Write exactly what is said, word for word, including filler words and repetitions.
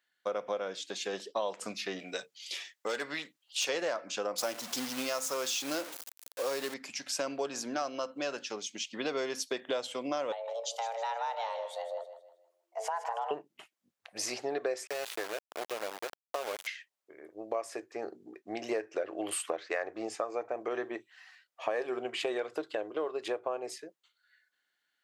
Para para işte şey altın şeyinde. Böyle bir şey de yapmış adam. Sanki İkinci Dünya Savaşı'nı öyle bir küçük sembolizmle anlatmaya da çalışmış gibi de böyle spekülasyonlar var. İlginç teoriler var yani üzerinde. Zaten onun zihnini besleyen şeyler o dönemde savaş, bu bahsettiğin milliyetler, uluslar. Yani bir insan zaten böyle bir hayal ürünü bir şey yaratırken bile orada cephanesi